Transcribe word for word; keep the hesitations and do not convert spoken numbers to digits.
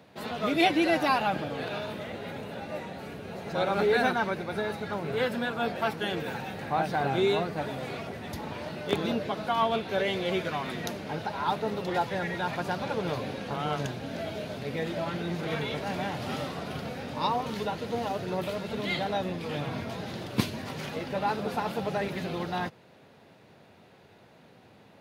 धीरे धीरे जा रहा है सर। अभी ऐसा ना बच्चे बच्चे इसका तो एज मेरे को फर्स्ट टाइम है, फर्स्ट टाइम। एक दिन पक्का अवल करेंगे ही ग्राउंड में। अरे तो आओ तो हम तो बुलाते हैं, मुझे आप पहचानते ना तुम लोग? हाँ एक ऐसी ग्राउंड में पता है ना, आओ बुलाते तो और लौटा का बच्चे को निकाला अभी हम लोग। एक कदार तो साफ से बताइए कैसे दौड़ना है।